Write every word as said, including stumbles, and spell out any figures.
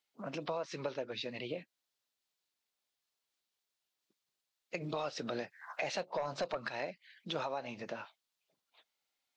मतलब बहुत सिंपल सा क्वेश्चन है, ठीक है। एक बहुत सिंपल है, ऐसा कौन सा पंखा है जो हवा नहीं देता?